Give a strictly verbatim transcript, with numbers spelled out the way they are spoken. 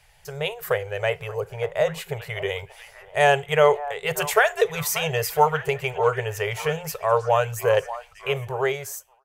a mainframe. They might be looking at edge computing. And, you know, it's a trend that we've seen is forward-thinking organizations are ones that embrace